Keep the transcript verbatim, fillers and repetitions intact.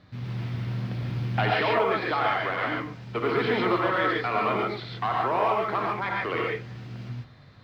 As shown in this diagram, the positions of the various elements are drawn compactly.